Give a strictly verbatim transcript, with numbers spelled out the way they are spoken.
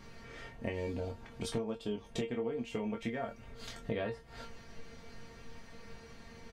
And uh, I'm just going to let you take it away and show them what you got. Hey guys.